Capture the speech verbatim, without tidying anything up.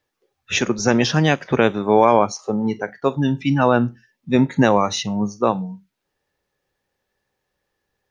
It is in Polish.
"Wśród zamieszania, które wywołała swym nietaktownym finałem, wymknęła się z domu."